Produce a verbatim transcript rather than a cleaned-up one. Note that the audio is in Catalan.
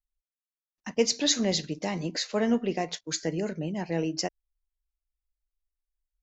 Aquests presoners britànics foren obligats posteriorment a realitzar